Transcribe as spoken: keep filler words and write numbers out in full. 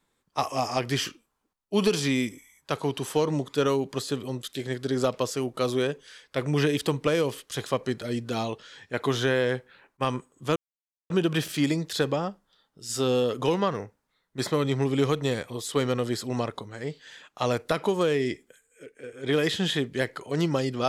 A, a, a když udrží takovou tu formu, kterou prostě on v těch některých zápasech ukazuje, tak může i v tom playoff překvapit a jít dál. Jakože mám velmi dobrý feeling třeba z golmanu. My jsme o nich mluvili hodně, o Swaymanovi s Ullmarkom, hej? Ale takovej relationship, jak oni mají dva,